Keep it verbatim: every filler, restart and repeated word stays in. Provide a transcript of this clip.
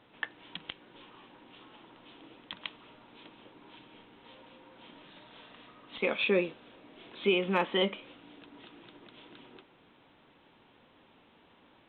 See, I'll show you. See, isn't that sick?